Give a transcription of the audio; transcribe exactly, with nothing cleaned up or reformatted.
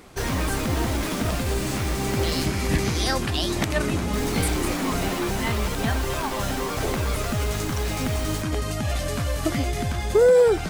Okay. Okay. Woo!